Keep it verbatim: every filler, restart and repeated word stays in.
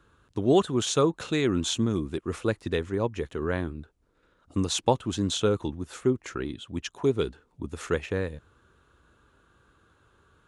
The water was so clear and smooth it reflected every object around, and the spot was encircled with fruit trees which quivered with the fresh air.